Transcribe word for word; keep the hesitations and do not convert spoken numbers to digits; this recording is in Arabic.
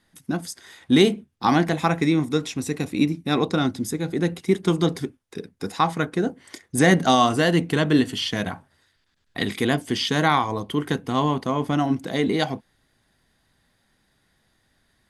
تتنفس. ليه عملت الحركه دي ما فضلتش ماسكها في ايدي؟ هي القطه لما تمسكها في ايدك كتير تفضل ت- ت- تتحفرك كده. زائد اه زائد الكلاب اللي في الشارع. الكلاب في الشارع على طول كانت تهوى وتهوى، فانا قمت قايل ايه، احط